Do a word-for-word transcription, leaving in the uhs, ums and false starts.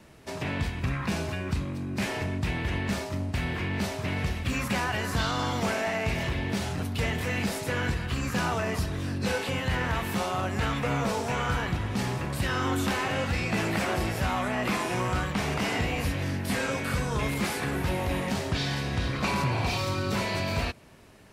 He's got his own way of getting things done. He's always looking out for number one. Don't try to beat him, cause he's already won. And he's too cool for school.